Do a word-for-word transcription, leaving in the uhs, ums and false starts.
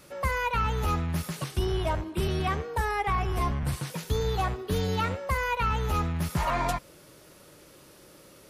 merayap, diam-diam merayap, diam-diam merayap.